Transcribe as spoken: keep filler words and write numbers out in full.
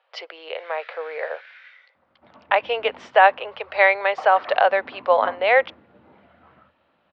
to be in my career. I can get stuck in comparing myself to other people on their